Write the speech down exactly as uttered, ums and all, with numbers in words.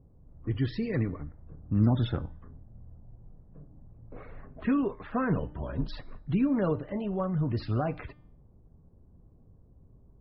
Did you see anyone? Not a soul. Two final points. Do you know of anyone who disliked